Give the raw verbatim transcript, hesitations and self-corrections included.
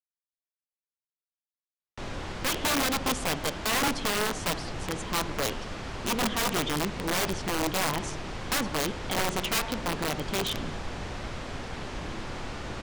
Bateman went on to said that all material substances have weight. Even hydrogen, the lightest known gas, has weight and is attracted by gravitation.